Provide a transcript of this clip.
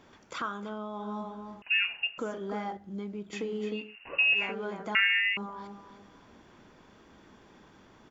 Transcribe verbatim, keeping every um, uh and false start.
Tunnel, good lab, maybe three level down.